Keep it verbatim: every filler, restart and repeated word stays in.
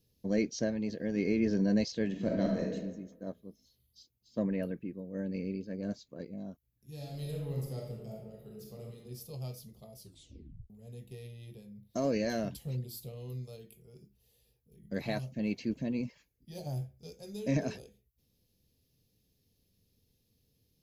late seventies, early eighties, and then they started putting out that cheesy stuff with so many other people were in the eighties, I guess. But yeah. Yeah, I mean, everyone's got their bad records, but I mean, they still have some classics. Renegade and oh yeah, Turn to Stone, like uh, or Halfpenny, Two Penny. Yeah, and they're yeah. Like,